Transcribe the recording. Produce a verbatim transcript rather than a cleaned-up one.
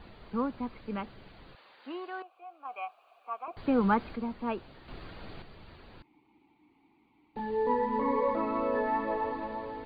到着します。黄色い線まで下がってお待ちください。